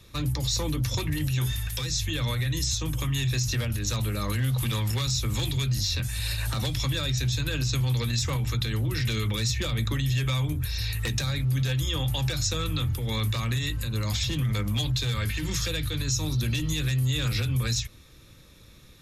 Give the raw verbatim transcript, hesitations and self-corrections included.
cinq pour cent de produits bio. Bressuire organise son premier festival des arts de la rue, coup d'envoi ce vendredi. Avant-première exceptionnelle ce vendredi soir au Fauteuil Rouge de Bressuire avec Olivier Barou et Tarek Boudali en, en personne pour parler de leur film Menteur. Et puis vous ferez la connaissance de Lenny Régnier, un jeune Bressuire.